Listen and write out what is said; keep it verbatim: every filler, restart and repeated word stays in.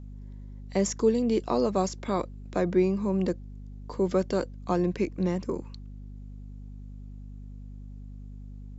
And schooling did all of us proud by bringing home the coveted Olympic medal.